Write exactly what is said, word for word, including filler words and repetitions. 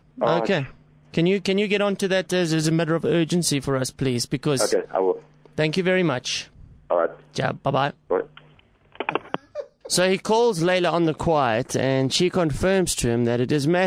Uh, okay. Can you can you get onto that as, as a matter of urgency for us, please? Because okay, I will. Thank you very much. All right. Yeah, bye-bye. Bye. So he calls Layla on the quiet, and she confirms to him that it is Matthew.